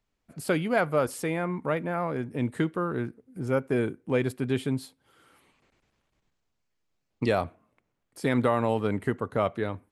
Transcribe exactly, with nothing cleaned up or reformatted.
So you have uh, Sam right now in, in Cooper. Is, is that the latest additions? Yeah. Sam Darnold and Cooper Kupp. Yeah.